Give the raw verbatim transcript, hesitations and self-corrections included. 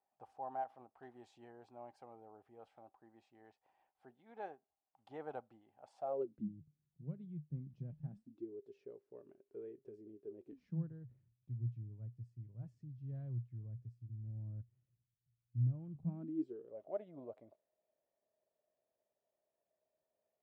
the format from the previous years, knowing some of the reveals from the previous years, for you to give it a B, a solid B, what do you think Jeff has to do with the show format? Do they, does he need to make it shorter? Do, would you like to see less C G I? Would you like to see more known quantities? Or like, what are you looking for?